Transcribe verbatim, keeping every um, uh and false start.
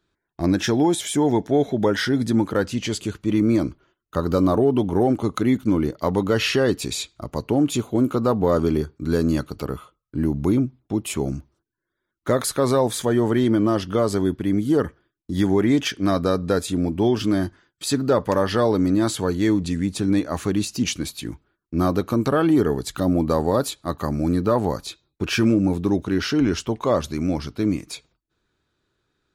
А началось все в эпоху больших демократических перемен, когда народу громко крикнули «обогащайтесь», а потом тихонько добавили для некоторых «любым путем». Как сказал в свое время наш газовый премьер, его речь, надо отдать ему должное, всегда поражала меня своей удивительной афористичностью. Надо контролировать, кому давать, а кому не давать. Почему мы вдруг решили, что каждый может иметь?